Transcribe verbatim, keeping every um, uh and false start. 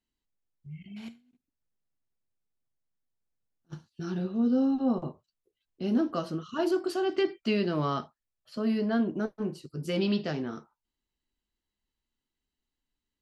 ね。あ、なるほど。え、なんかその配属されてっていうのは、そういうなんなんでしょうか、ゼミみたいな。